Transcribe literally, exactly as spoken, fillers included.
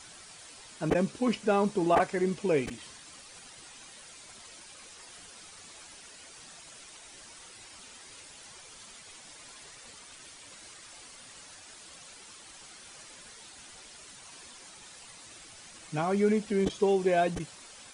and then push down to lock it in place. Now you need to install the